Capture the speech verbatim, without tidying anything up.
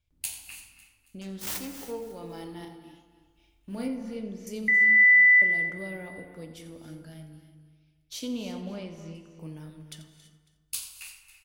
Ni usiku wa manane. Mwezi mzima la duara upo juu angani. Chini ya mwezi kuna mto.